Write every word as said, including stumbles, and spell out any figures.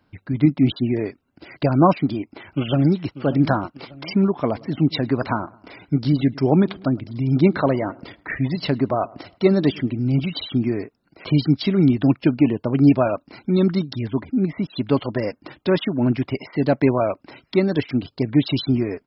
그들 뒤시에 가나신기 장니기 tsādimta 팀로 칼라 지중 차교바타 기지 드로메토 땅기 링긴 칼라야 퀴즈 차교바 깨내다 슝기 내주 치신교 대신 치료 이동 쪽결에 더니바 님디 계속 믹스 십도 토베 저시 원주테 세다베와 깨내다 슝기 개교 치신교